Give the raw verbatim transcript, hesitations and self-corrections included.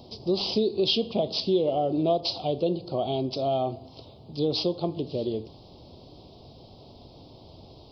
Those shipwrecks here are not identical, and uh, they're so complicated.